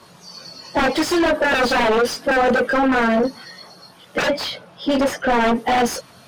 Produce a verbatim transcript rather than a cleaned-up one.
Patterson apologized for the command, which he described as